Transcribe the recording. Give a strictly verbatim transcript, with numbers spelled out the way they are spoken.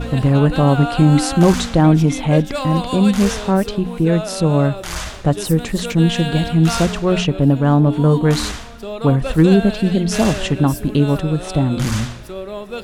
And therewithal the king smote down his head, and in his heart he feared sore that Sir Tristram should get him such worship in the realm of Logres, wherethrough that he himself should not be able to withstand him.